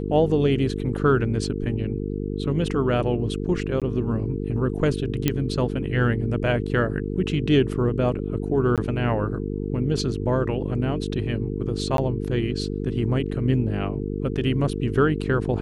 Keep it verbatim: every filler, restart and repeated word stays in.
All the ladies concurred in this opinion, so Mister Rattle was pushed out of the room and requested to give himself an airing in the backyard, which he did for about a quarter of an hour, when Missus Bartle announced to him with a solemn face that he might come in now, but that he must be very careful